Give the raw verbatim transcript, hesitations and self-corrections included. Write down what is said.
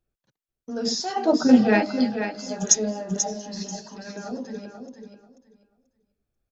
Лише покаяння завжди найдальше зі народові.